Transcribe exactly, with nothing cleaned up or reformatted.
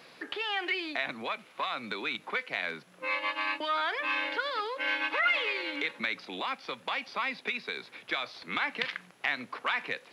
Candy. And what fun to eat quick has. One, two, three. It makes lots of bite-sized pieces. Just smack it and crack it.